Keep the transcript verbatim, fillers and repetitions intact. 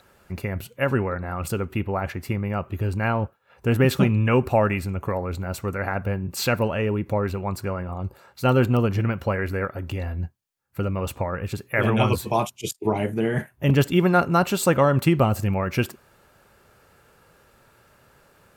in camps everywhere now instead of people actually teaming up, because now there's basically no parties in the Crawler's Nest where there have been several A O E parties at once going on. So now there's no legitimate players there again. For the most part, it's just everyone's yeah, the bots just thrive there, and just even not not just like R M T bots anymore. It's just